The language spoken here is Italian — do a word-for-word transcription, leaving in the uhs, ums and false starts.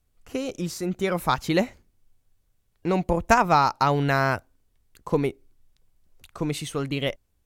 che il sentiero facile non portava a una, come, come si suol dire,